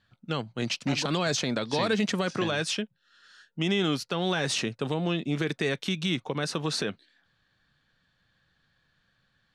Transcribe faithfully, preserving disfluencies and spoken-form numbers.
Não, a gente, a gente tá no oeste ainda. Agora sim, a gente vai pro sim. leste. Meninos, então leste. Então vamos inverter aqui. Gui, começa você.